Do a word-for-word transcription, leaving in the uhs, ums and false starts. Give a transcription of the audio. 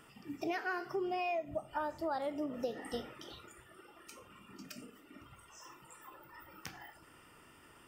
इतना आँखों में तुम्हारा धूप देख देख के।